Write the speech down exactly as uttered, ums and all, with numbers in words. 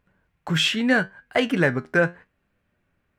ꯀꯨꯁꯤꯅ ꯑꯩꯒꯤ ꯂꯥꯏꯕꯛꯇ